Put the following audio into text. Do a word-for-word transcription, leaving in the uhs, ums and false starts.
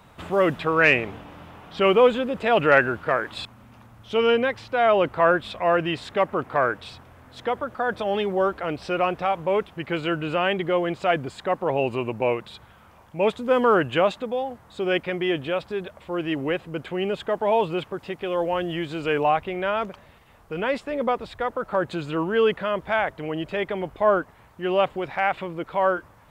off-road terrain. So those are the tail dragger carts. So the next style of carts are the scupper carts. Scupper carts only work on sit-on-top boats because they're designed to go inside the scupper holes of the boats. Most of them are adjustable, so they can be adjusted for the width between the scupper holes. This particular one uses a locking knob. The nice thing about the scupper carts is they're really compact, and when you take them apart, you're left with half of the cart